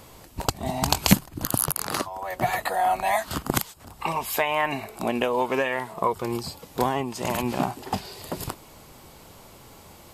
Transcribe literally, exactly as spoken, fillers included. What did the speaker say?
And all the way back around there. Little fan window over there opens blinds and uh,